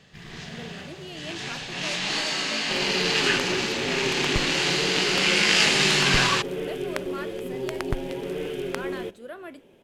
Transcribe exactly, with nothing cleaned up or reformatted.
ஆனால் ஜுரம் அடி